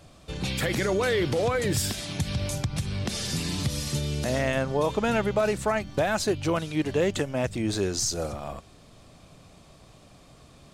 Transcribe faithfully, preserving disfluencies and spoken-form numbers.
Take it away, boys. And welcome in, everybody. Frank Bassett joining you today. Tim Matthews is uh,